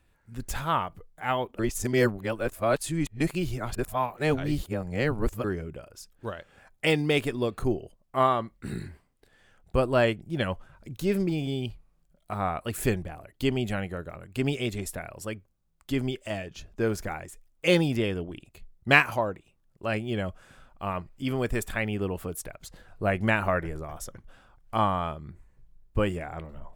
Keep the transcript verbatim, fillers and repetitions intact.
The top out. does. Right. And make it look cool. Um, but like, you know, give me uh, like Finn Balor. Give me Johnny Gargano. Give me A J Styles. Like, give me Edge. Those guys. Any day of the week. Matt Hardy. Like, you know, um, even with his tiny little footsteps. Like, Matt Hardy is awesome. Um, but yeah, I don't know.